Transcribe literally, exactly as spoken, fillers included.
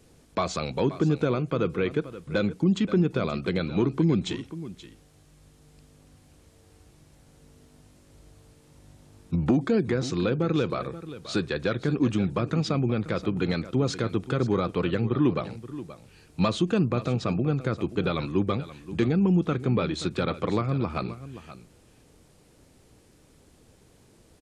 Pasang baut penyetelan pada bracket dan kunci penyetelan dengan mur pengunci. Buka gas lebar-lebar, sejajarkan ujung batang sambungan katup dengan tuas katup karburator yang berlubang. Masukkan batang sambungan katup ke dalam lubang dengan memutar kembali secara perlahan-lahan.